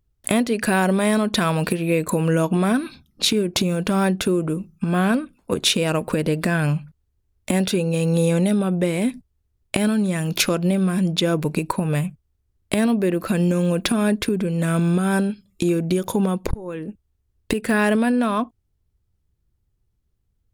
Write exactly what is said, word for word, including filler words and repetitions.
Ento i kare ma en otamo ki rye i kom lok man, ci otingo tong atudu man ocito kwede gang. Ento i nge ngiyone maber, en oniang cotne man jabu ki kome. En obedo ka nongo tong atudu nam man i odiko mapol. Pi kare manok,